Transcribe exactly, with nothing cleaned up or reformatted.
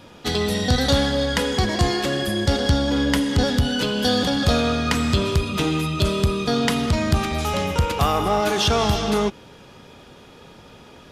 আমার স্বপ্ন